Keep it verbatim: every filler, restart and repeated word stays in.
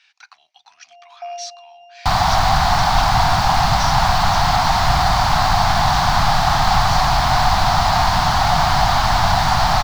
takovou okružní procházkou.